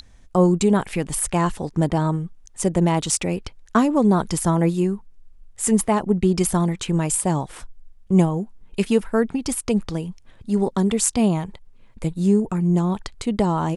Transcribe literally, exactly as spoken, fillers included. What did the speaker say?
"Oh, do not fear the scaffold, madame," said the magistrate. "I will not dishonor you, since that would be dishonor to myself. No, if you have heard me distinctly, you will understand that you are not to die